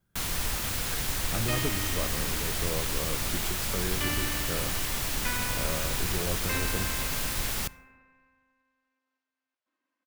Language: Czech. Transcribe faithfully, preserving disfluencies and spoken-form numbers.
A byla to výzva, no, bylo to při představě, že bych uh, udělal tenhle ten